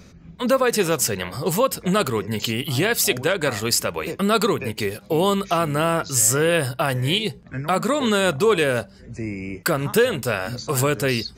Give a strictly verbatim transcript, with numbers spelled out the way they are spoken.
Давайте заценим. Вот нагрудники. Я всегда горжусь тобой. Нагрудники. Он, она, з, они. Огромная доля контента в этой